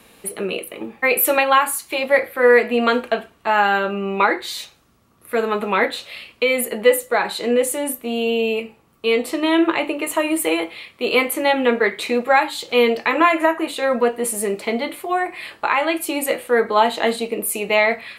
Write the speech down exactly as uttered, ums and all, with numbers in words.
It's amazing. All right, so my last favorite for the month of uh, March, for the month of March, is this brush. And this is the Antonym, I think is how you say it, the Antonym number two brush, and I'm not exactly sure what this is intended for, but I like to use it for a blush, as you can see there.